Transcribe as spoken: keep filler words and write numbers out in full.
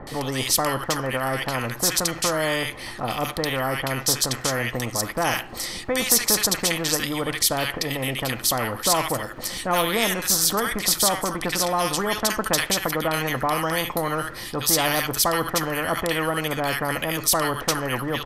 the Spyro Terminator icon and system tray, uh, updater icon, system tray, and things like that. Basic system changes that you would expect in any kind of Spyro software. Now again, this is a great piece of software because it allows real-time protection. If I go down here in the bottom right-hand corner, you'll see I have the Spyro Terminator updater running in the background and the Spyro Terminator real